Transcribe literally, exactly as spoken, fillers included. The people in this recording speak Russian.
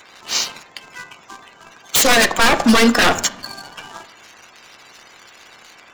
Человек-паук Майнкрафт.